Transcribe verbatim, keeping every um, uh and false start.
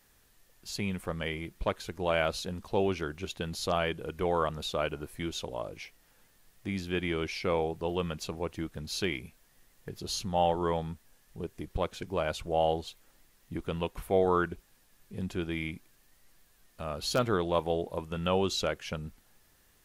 seen from a plexiglass enclosure just inside a door on the side of the fuselage. These videos show the limits of what you can see. It's a small room with the plexiglass walls. You can look forward into the uh, center level of the nose section,